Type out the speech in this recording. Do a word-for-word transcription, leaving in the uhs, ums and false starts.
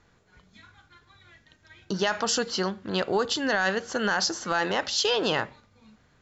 я пошутил мне очень нравится наше с вами общение